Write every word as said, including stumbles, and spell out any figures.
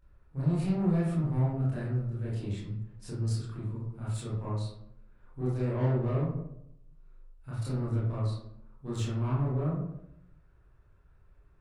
When you came away from home at the end of the vacation, said Missus Creakle, after a pause, were they all well? After another pause, was your mamma well?